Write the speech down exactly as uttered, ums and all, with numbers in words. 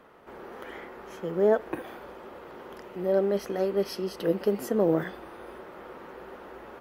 See, well, little Miss Layla, she's drinking some more.